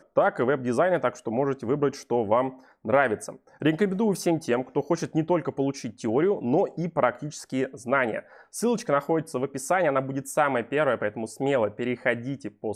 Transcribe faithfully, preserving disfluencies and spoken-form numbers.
так и веб-дизайна, так что можете выбрать, что вам нравится. Рекомендую всем тем, кто хочет не только получить теорию, но и практические знания. Ссылочка находится в описании, она будет самая первая, поэтому смело переходите по